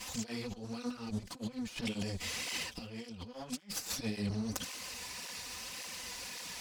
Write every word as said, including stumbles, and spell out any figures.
ורומן הביקורים של אריאל הורוביץ.